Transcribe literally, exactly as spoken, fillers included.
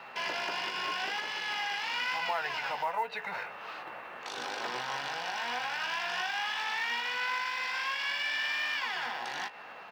На маленьких оборотиках.